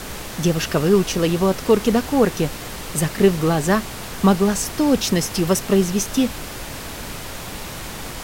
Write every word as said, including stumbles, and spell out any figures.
Девушка выучила его от корки до корки. Закрыв глаза, могла с точностью воспроизвести